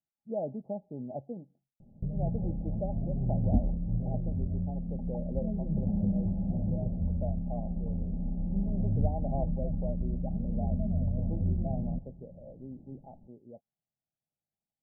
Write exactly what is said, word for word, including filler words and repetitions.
Yeah, good question. I think, you know, I think we, we started off quite well. I think we, we kind of took a, a lot of confidence in the, in the first half, really. I think around the halfway point, we were definitely like, if we keep playing our cricket here, we, we absolutely